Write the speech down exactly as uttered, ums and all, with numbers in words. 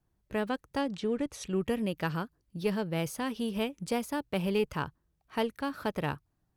प्रवक्ता जूडिथ स्लूटर ने कहा, यह वैसा ही है जैसा पहले था, हल्का खतरा।